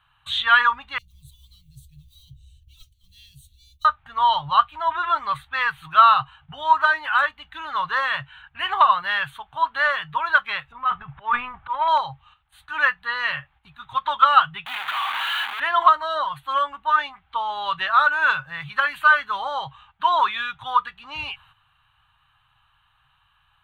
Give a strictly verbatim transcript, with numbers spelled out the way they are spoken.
試合を見ているとそうなんですけども、岩手のね、スリーバックの脇の部分のスペースが膨大に空いてくるので、レノファはね、そこでどれだけうまくポイントを作れていくことができるか。レノファのストロングポイントである、えー、左サイドをどう有効的に